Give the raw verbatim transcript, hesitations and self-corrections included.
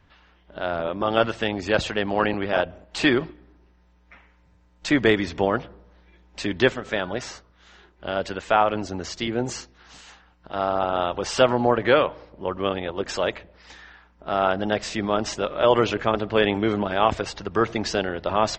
Uh, among other things, yesterday morning we had two, two babies born, to different families, uh, to the Fowdens and the Stevens, uh, with several more to go, Lord willing, it looks like. Uh, in the next few months, the elders are contemplating moving my office to the birthing center at the hospital.